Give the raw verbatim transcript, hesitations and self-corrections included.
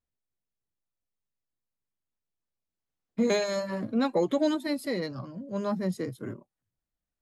へえ、なんか男の先生なの？女の先生、それは。